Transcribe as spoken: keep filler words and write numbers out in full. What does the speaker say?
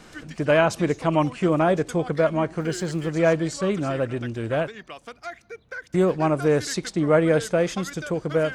Did they ask me to come on Q and A to talk about my criticisms of the A B C? No, they didn't do that. You at one of their sixty radio stations to talk about